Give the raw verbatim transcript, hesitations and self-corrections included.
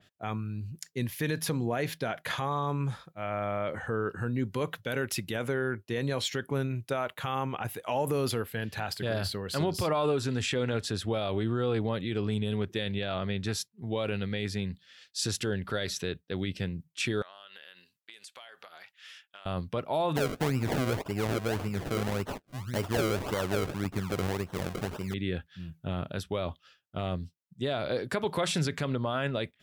um, infinitum life dot com, uh, her her new book, Better Together, Danielle Strickland dot com. I think all those are fantastic yeah. resources. And we'll put all those in the show notes as well. We really want you to lean in with Danielle. I mean, just what an amazing sister in Christ that that we can cheer on and be inspired by. Um, but all the things that you listed, we'll have everything in the show notes, as well as uh, those we can better hold it on social media uh, as well. Um, yeah, a couple questions that come to mind, like